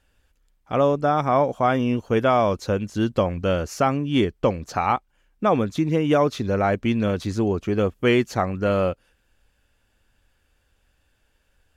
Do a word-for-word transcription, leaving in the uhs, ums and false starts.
Hello， 大家好，欢迎回到陈子董的商业洞察。那我们今天邀请的来宾呢，其实我觉得非常的